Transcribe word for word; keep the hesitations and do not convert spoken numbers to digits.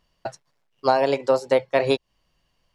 मांगलिक दोष देखकर ही